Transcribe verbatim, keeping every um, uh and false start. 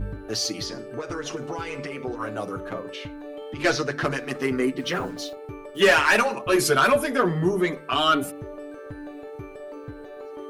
this season, whether it's with Brian Daboll or another coach, because of the commitment they made to Jones. Yeah, I don't, listen, I don't think they're moving on